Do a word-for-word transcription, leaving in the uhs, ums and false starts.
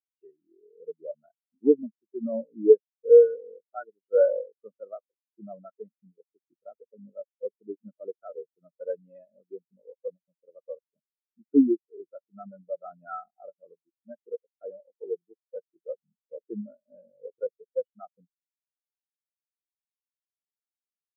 tej robione. Główną przyczyną jest fakt, że konserwator wstrzymał na część inwestycji pracę, ponieważ odkryliśmy falę karów na terenie objętym ochroną konserwatorską. I tu już zaczynamy badania archeologiczne, które trwają około dwóch do trzech tygodni. Po tym okresie też na tym